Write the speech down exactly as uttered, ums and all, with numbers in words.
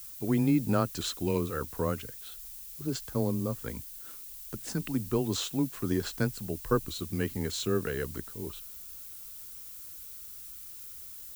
But we need not disclose our projects. Let us tell him nothing, but simply build a sloop for the ostensible purpose of making a survey of the coast.